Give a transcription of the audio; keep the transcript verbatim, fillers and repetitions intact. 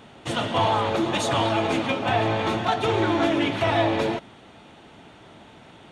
The more, the stronger we compare. But do you really care?